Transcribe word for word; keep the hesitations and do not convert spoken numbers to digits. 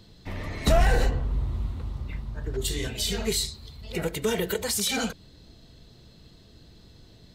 Ada bocil yang di sini, guys. Tiba-tiba ada kertas di sini.